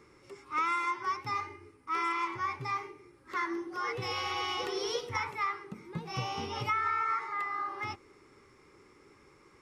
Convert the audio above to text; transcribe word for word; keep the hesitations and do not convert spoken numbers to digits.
ऐ वतन ऐ वतन हमको तेरी कसम तेरी राहों में